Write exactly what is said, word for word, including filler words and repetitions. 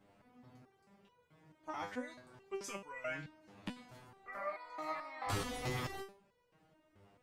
Patrick? What's up, Ryan?